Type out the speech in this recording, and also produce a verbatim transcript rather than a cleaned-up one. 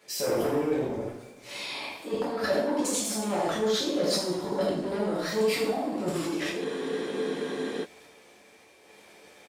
Ça roule. Et concrètement, qu'est-ce qui sont à clocher? Quels sont les problèmes récurrents? On peut vous décrire?